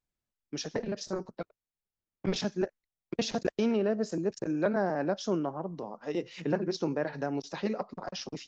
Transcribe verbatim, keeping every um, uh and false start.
مش هتلاقي اللبس اللي انا كنت مش هتلاقي مش هتلاقيني لابس اللبس اللي انا لابسه النهارده. هي- اللي انا لبسته امبارح ده مستحيل اطلع اشوي